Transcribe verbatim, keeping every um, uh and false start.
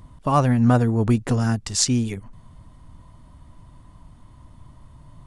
Father and Mother will be glad to see you.